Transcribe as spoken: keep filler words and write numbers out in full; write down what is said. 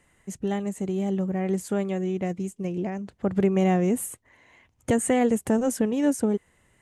Mis planes sería lograr el sueño de ir a Disneyland por primera vez, ya sea el de Estados Unidos o el...